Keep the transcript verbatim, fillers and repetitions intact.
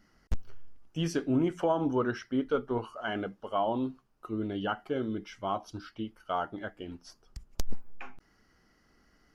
Diese Uniform wurde später durch eine braun-grüne Jacke mit schwarzem Stehkragen ergänzt.